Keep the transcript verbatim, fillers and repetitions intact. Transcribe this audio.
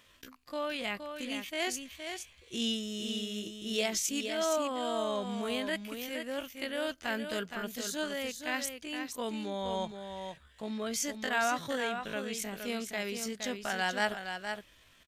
y actrices, y, y ha sido muy enriquecedor, creo, tanto el proceso de casting como, como ese trabajo de improvisación que habéis hecho para dar